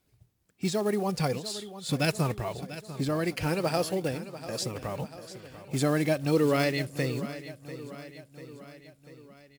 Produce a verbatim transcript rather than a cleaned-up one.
He's already won titles, so that's not a problem. He's already kind of a household name. That's not a problem. He's already got notoriety and fame.